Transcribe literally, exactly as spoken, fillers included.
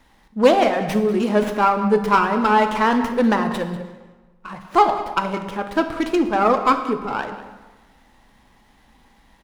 Where Julie has found the time, I can't imagine. I thought I had kept her pretty well occupied.